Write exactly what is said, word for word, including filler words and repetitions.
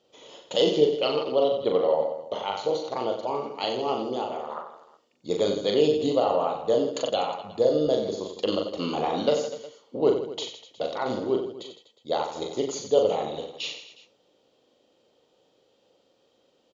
ከኢትዮጵያ ወረድ ብሎ በሀያ ሦስት ዓመቷ አይኗ የሚያበራ የገንዘቤ ዲባባ ደም ቅዳ ደም መልስ ውስጥ የምትመላለስ ውድ በጣም ውድ የአትሌቲክስ ደብራለች።